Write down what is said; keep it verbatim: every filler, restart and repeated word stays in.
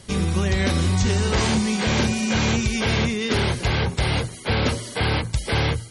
Clear to me.